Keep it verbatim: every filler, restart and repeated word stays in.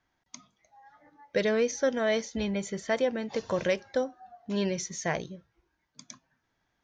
Pero eso no es ni necesariamente correcto ni necesario.